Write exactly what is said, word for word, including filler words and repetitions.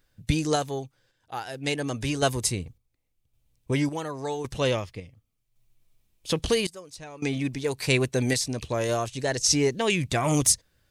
B-level, uh, made them a B-level team where you won a road playoff game. So please don't tell me you'd be okay with them missing the playoffs. You got to see it. No, you don't.